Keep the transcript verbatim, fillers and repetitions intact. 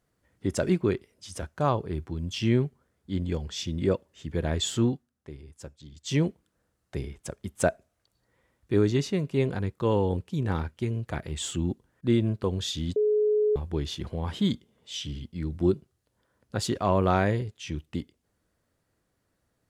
是十一月二十九的文章，引用新约希伯来书第十二章第十一节。白话节圣经安尼讲：既若境界的事，恁当时啊未是欢喜，是忧闷；若是后来就得。